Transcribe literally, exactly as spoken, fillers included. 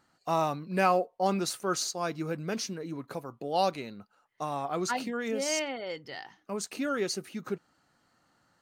Um, now, on this first slide, you had mentioned that you would cover blogging. Uh, I was I curious did. I was curious if you could